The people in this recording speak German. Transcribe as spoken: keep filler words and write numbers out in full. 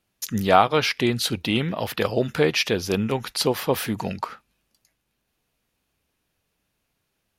Die nächsten Jahre stehen zudem auf der Homepage der Sendung zur Verfügung.